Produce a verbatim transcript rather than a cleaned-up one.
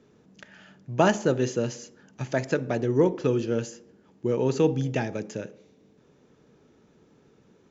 Bus services affected by the road closures will also be diverted.